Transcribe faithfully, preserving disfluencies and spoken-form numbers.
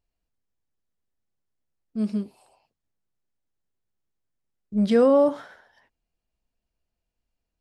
Ujú. Yo